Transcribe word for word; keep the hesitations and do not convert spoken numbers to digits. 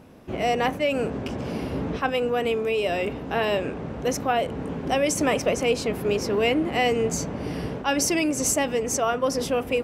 And I think having won in Rio, um, there's quite there is some expectation for me to win, and I was swimming as a seven, so I wasn't sure if people